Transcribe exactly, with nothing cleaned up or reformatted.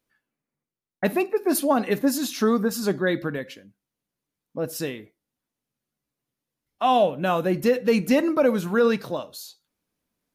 I think that this one, if this is true, this is a great prediction. Let's see. Oh, no, they did. They didn't, but it was really close.